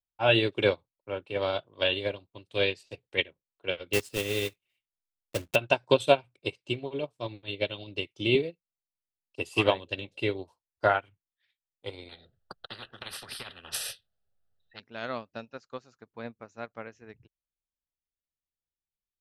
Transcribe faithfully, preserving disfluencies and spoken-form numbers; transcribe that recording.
Ah, yo creo, creo que va, va a llegar a un punto de desespero. Creo que ese, en tantas cosas, estímulos, vamos a llegar a un declive que sí vamos a Correcto. tener que buscar eh, refugiarnos. Sí, claro, tantas cosas que pueden pasar para ese declive.